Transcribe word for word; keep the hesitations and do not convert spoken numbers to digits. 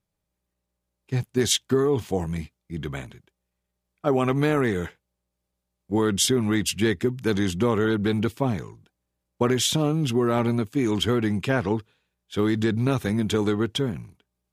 "Get this girl for me," he demanded. "I want to marry her." Word soon reached Jacob that his daughter had been defiled, but his sons were out in the fields herding cattle, so he did nothing until they returned.